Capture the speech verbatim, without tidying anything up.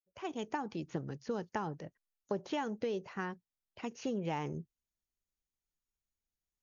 太太到底怎么做到的？我这样对她，她竟然